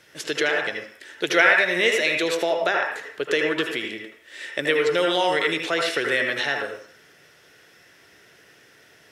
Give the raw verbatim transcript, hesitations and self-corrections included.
It's the dragon. The dragon and his angels fought back, but they were defeated, and there was no longer any place for them in heaven.